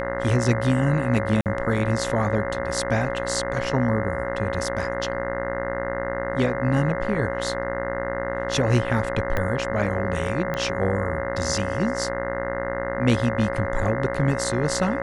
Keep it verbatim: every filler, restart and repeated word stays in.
He has again and again prayed his father to dispatch a special murderer to dispatch him. Yet none appears. Shall he have to perish by old age or disease? May he be compelled to commit suicide?